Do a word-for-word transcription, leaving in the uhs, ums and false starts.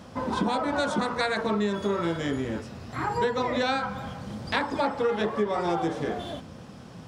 সবই তো সরকার এখন নিয়ন্ত্রণে নিয়ে নিয়েছে। বেগম জিয়া একমাত্র ব্যক্তি বাংলাদেশে